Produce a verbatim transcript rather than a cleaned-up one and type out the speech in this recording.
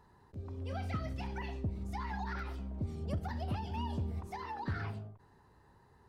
You wish I was different? So do I! You fucking hate me? So do I!